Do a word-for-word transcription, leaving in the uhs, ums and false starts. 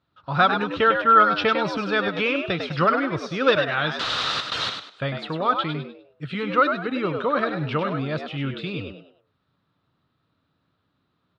I'll have a new character on the channel as soon as I have the game. Thanks for joining me. We'll see you later, guys. Thanks for watching. If you enjoyed the video, go ahead and join the S G U team.